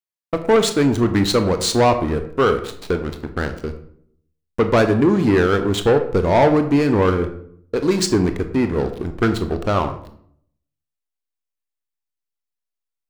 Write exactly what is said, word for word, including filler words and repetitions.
"Of course things would be somewhat sloppy at first," said Mister Francis, "but by the new year it was hoped that all would be in order, at least in the cathedrals and principal towns."